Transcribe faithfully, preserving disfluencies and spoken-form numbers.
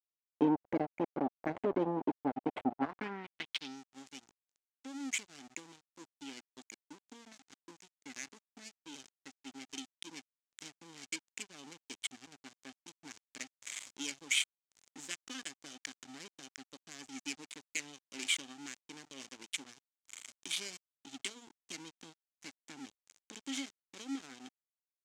inspiraci pro každodenní i kvalitní lákání a činí mluvení. Pomůže vám doma posílit pocit úklonu a užít si radostné chvíle se svými blízkými. Já jsem vždycky velmi vděčná na základních nástroj. Jehož zakladatelka a majitelka pochází z Jihočeského Lišova Martina Baladovičova, že jdou těmito cestami, protože román